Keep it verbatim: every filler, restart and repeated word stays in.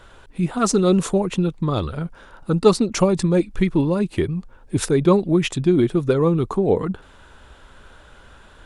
He has an unfortunate manner, and doesn't try to make people like him if they don't wish to do it of their own accord.